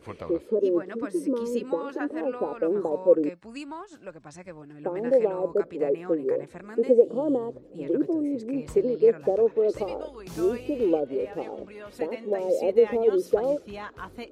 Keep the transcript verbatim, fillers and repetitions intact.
Fotógrafo. Y bueno, pues quisimos hacerlo lo mejor que pudimos, lo que pasa que bueno, el homenaje lo capitaneó Nekane Fernández y, y es lo que tú dices, que se le liaron las palabras. David Bowie, hoy eh, había cumplido setenta y siete años, fallecía hace